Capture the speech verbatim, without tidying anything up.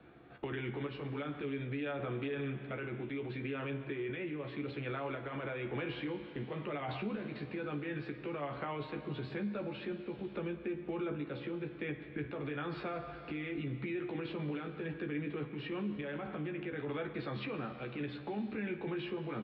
por el comercio ambulante hoy en día también ha repercutido positivamente en ello, así lo ha señalado la Cámara de Comercio. En cuanto a la basura que existía también en el sector, ha bajado cerca de un sesenta por ciento justamente por la aplicación de, este, de esta ordenanza que impide el comercio ambulante en este perímetro de exclusión, y además también hay que recordar que sanciona a quienes compren el comercio ambulante.